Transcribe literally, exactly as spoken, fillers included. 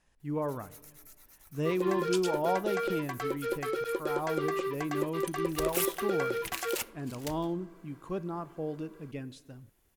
You are right. They will do all they can to retake the crowd which they know to be well stored, and alone you could not hold it against them.